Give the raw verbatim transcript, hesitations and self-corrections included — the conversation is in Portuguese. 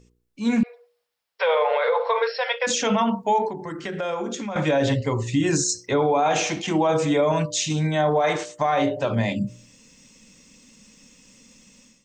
Então, eu comecei a me questionar um pouco, porque da última viagem que eu fiz, eu acho que o avião tinha Wi-Fi também.